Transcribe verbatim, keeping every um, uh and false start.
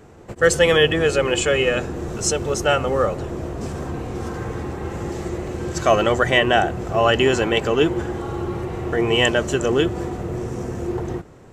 First thing I'm going to do is I'm going to show you the simplest knot in the world. It's called an overhand knot. All I do is I make a loop, bring the end up through the loop,